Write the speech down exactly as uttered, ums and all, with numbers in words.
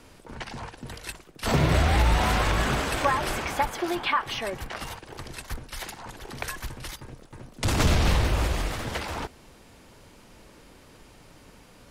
Flag successfully captured.